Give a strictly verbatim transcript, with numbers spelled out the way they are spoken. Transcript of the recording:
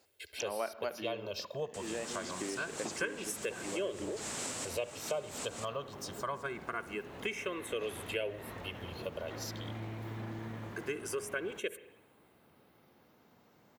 przez specjalne szkło powiększające. Uczeni z Technionu zapisali w technologii cyfrowej prawie tysiąc rozdziałów Biblii hebrajskiej. Gdy zostaniecie w